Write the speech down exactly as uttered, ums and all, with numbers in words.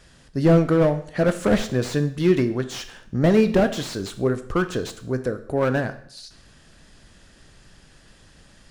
The young girl had a freshness and beauty which many duchesses would have purchased with their coronets.